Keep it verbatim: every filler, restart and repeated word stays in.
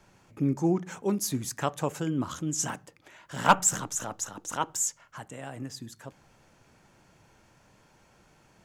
Gut und Süßkartoffeln machen satt. Raps, raps, raps, raps, raps, hatte er eine Süßkartoffel.